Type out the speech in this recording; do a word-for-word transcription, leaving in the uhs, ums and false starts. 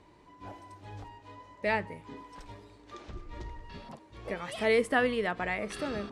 Espérate. Que gastar esta habilidad para esto me...